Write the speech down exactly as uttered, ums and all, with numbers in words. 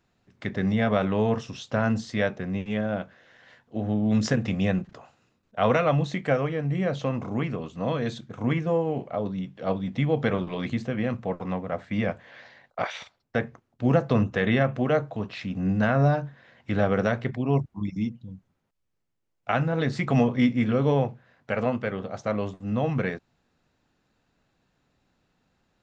que tenía valor, sustancia, tenía un sentimiento. Ahora la música de hoy en día son ruidos, ¿no? Es ruido audi- auditivo, pero lo dijiste bien, pornografía. Ah, ta- pura tontería, pura cochinada y la verdad que puro ruidito. Ándale, sí, como, y, y luego, perdón, pero hasta los nombres.